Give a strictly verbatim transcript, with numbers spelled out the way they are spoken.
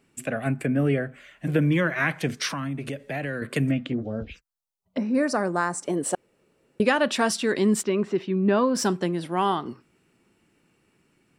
that are unfamiliar, and the mere act of trying to get better can make you worse. Here's our last insight. You got to trust your instincts if you know something is wrong.